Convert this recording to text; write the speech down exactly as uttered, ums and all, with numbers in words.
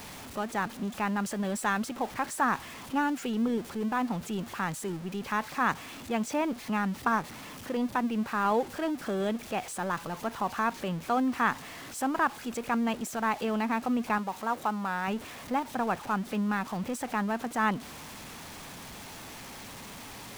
ก็จะมีการนำเสนอสามสิบหกทักษะงานฝีมือพื้นบ้านของจีนผ่านสื่อวิดีทัศน์ค่ะอย่างเช่นงานปักเครื่องปั้นดินเผาเครื่องเขินแกะสลักแล้วก็ทอผ้าเป็นต้นค่ะสำหรับกิจกรรมในอิสราเอลนะคะก็มีการบอกเล่าความหมายและประวัติความเป็นมาของเทศกาลไหว้พระจันทร์